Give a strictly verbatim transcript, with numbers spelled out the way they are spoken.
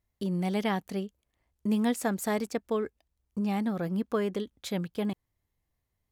ഇന്നലെ രാത്രി നിങ്ങൾ സംസാരിച്ചപ്പോൾ ഞാൻ ഉറങ്ങിപ്പോയതിൽ ക്ഷമിക്കണേ.